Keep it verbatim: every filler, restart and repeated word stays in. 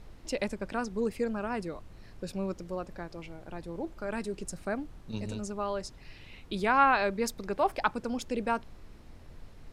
Это как раз был эфир на радио. То есть мы вот была такая тоже радиорубка, радио Kids эф эм mm-hmm. это называлось. И я без подготовки, а потому что ребят